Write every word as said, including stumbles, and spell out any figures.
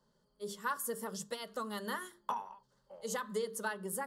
Ich hasse Verspätungen, ne? Ich hab dir zwar gesagt,